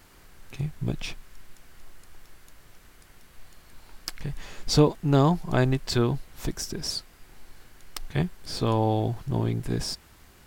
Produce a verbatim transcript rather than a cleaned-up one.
Okay, merge. Okay, so now I need to fix this. Okay, so knowing this,